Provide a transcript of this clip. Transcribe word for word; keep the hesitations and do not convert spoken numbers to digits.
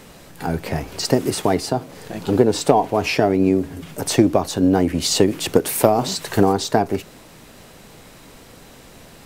Okay, step this way, sir. Thank you. I'm going to start by showing you a two-button navy suit, but first, can I establish